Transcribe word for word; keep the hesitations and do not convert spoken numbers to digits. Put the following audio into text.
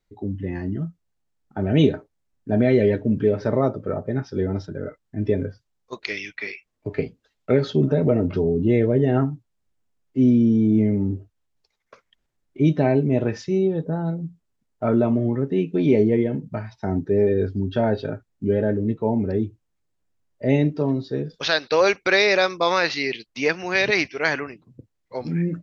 cumpleaños a mi amiga. La amiga ya había cumplido hace rato, pero apenas se lo iban a celebrar, ¿entiendes? Ok, ok. Ok, resulta, bueno, yo llego allá y, y tal, me recibe, tal, hablamos un ratico y ahí habían bastantes muchachas, yo era el único hombre ahí. Entonces, O sea, en todo el pre eran, vamos a decir, diez mujeres y tú eras el único hombre. mm,